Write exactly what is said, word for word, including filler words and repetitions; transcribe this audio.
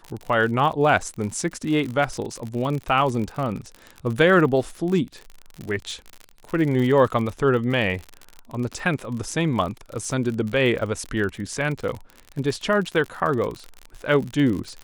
required not less than sixty-eight vessels of one thousand tons, a veritable fleet, which, quitting New York on the third of May, on the tenth of the same month ascended the Bay of Espiritu Santo, and discharged their cargoes, without dues,